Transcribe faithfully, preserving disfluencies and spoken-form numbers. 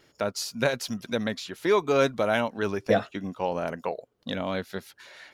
That's that's that makes you feel good, but I don't really think yeah. you can call that a goal. You know, if if